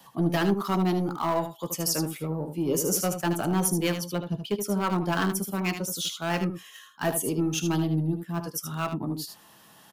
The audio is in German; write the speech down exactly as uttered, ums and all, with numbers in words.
Und dann kommen auch Prozesse im Flow, wie es ist was ganz anderes, ein leeres Blatt Papier zu haben und da anzufangen, etwas zu schreiben, als eben schon mal eine Menükarte zu haben und